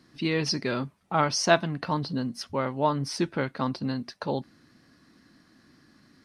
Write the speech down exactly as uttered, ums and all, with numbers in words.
Years ago, our seven continents were one supercontinent called